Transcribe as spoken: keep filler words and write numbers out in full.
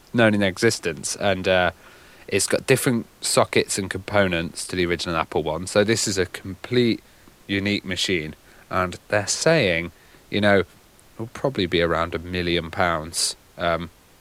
known in existence, and uh, it's got different sockets and components to the original Apple one. So this is a complete unique machine, and they're saying, you know, it'll probably be around a million pounds. Um,